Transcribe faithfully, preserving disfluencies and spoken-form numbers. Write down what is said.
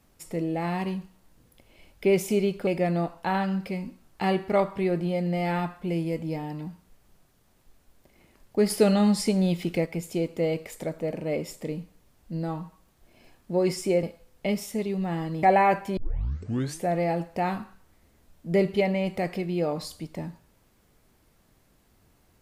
stellari che si ricollegano anche al proprio D N A pleiadiano. Questo non significa che siete extraterrestri, no. Voi siete esseri umani calati in questa realtà del pianeta che vi ospita.